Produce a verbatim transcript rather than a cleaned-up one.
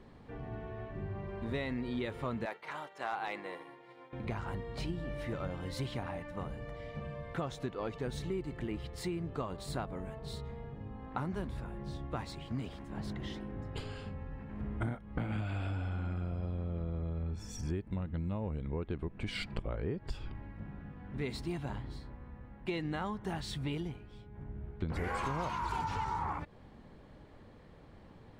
Wenn ihr von der Charta eine Garantie für eure Sicherheit wollt, kostet euch das lediglich zehn Gold Sovereigns. Andernfalls weiß ich nicht, was geschieht. Äh, äh, seht mal genau hin. Wollt ihr wirklich Streit? Wisst ihr was? Genau das will ich. Den sollst du haben.